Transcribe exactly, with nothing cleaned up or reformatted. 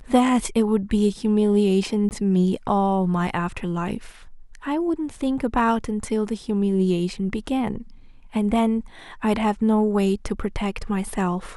that it would be a humiliation to me all my afterlife. I wouldn't think about until the humiliation began, and then I'd have no way to protect myself.